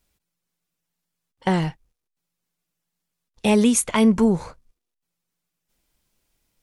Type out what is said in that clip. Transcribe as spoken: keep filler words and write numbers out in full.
Äh. Er liest ein Buch.